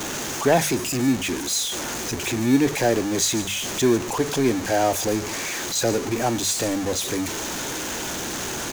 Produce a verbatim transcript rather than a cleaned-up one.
graphic images that communicate a message, do it quickly and powerfully so that we understand what's being